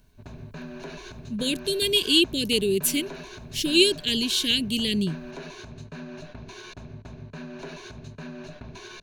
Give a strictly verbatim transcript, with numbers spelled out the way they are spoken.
বর্তমানে এই পদে রয়েছেন সৈয়দ আলী শাহ গিলানী।